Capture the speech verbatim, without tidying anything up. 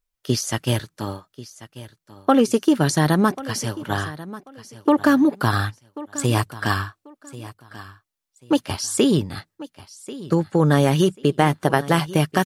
Kissa kertoo. Kissa kertoo. Olisi kiva saada matkaseuraa. Tulkaa mukaan. Se jatkaa. Se jatkaa. Mikäs siinä? Tupuna ja Hippi päättävät lähteä